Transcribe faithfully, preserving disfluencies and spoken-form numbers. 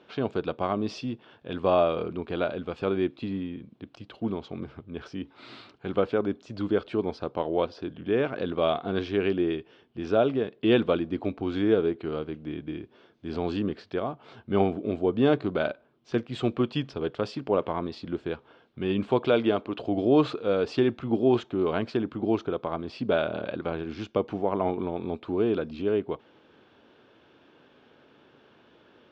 En fait, la paramécie, elle va donc elle, a, elle va faire des petits des petits trous dans son merci. Elle va faire des petites ouvertures dans sa paroi cellulaire. Elle va ingérer les, les algues et elle va les décomposer avec avec des, des, des enzymes, et cetera. Mais on, on voit bien que bah, celles qui sont petites, ça va être facile pour la paramécie de le faire. Mais une fois que l'algue est un peu trop grosse, euh, si elle est plus grosse que rien que si elle est plus grosse que la paramécie, bah, elle va juste pas pouvoir l'entourer et la digérer, quoi.